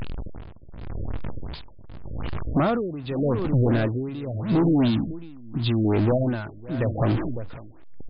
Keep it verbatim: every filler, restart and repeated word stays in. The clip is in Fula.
Marori jalof da Najeriya ɓuri jiwo Ghana da Kano.